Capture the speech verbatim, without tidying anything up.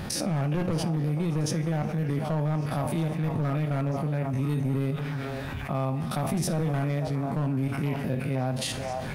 Hundred percent मिलेगी। जैसे कि आपने देखा होगा, हम काफ़ी अपने पुराने गानों को लाइक धीरे धीरे काफ़ी सारे गाने हैं जिनको हम रिक्रिएट करके आज